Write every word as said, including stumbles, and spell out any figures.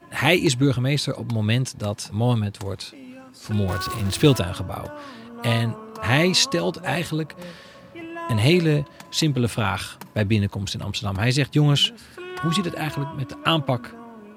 Hij is burgemeester op het moment dat Mohammed wordt vermoord in het speeltuingebouw. En hij stelt eigenlijk een hele simpele vraag bij binnenkomst in Amsterdam. Hij zegt, jongens, hoe zit het eigenlijk met de aanpak